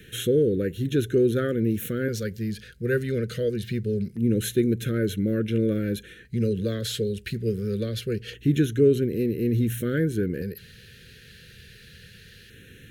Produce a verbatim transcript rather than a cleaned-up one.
soul. Like he just goes out and he finds like these, whatever you want to call these people, you know, stigmatized, marginalized, you know, lost souls, people that are lost way. He just goes in and, and he finds them. And